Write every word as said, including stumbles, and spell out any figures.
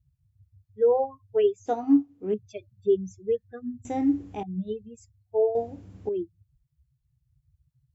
Lo Hui Song, Richard James Wilkinson, and Mavis Hall Hui.